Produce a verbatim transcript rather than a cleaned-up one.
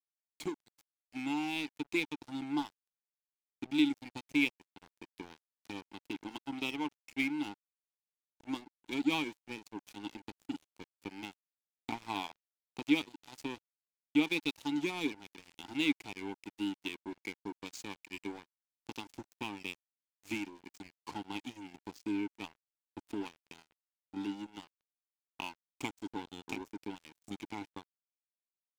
tufft. Nej, för det är för att han är man. Det blir liksom patetiskt för matematik. Om, om det hade varit kvinna, man, jag, jag har ju väldigt svårt att känna empati för, för män. Aha. För att jag, alltså, jag vet att han gör ju de här grejerna. Han är ju karaoke-D J på olika klubbar, söker idol. För att han fortfarande vill liksom komma in på Stureplan och få en lina. Ja, tack för podden. Tack för Tony. Mycket tack.